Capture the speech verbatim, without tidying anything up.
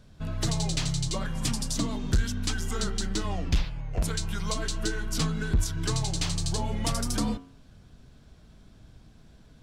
Like future, bitch, please let me know. Take your life and turn it to gold. Roll my dope.